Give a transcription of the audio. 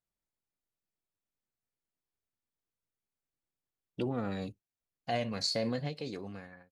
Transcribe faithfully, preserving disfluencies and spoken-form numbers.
Đúng rồi, em mà xem mới thấy cái vụ mà